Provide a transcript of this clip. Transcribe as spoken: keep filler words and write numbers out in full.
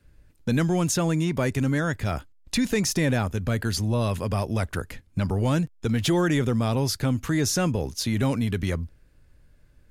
The number one selling e-bike in America. Two things stand out that bikers love about Lectric. Number one, the majority of their models come pre-assembled, so you don't need to be a